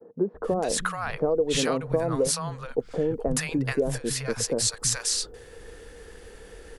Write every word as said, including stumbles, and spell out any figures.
This cry, this cry shouted with, shouted an, ensemble, with an ensemble obtained, obtained enthusiastic, enthusiastic success. success.